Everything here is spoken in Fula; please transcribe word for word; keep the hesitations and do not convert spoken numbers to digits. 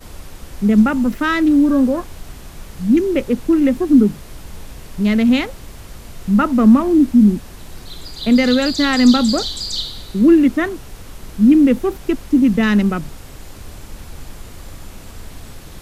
nde babba faani wuro ngo yimɓe e kulle fof ndogi ñande heen babba mawnitini e nder weltaare babba wulli tan yimɓe fof keɓtidi daane babba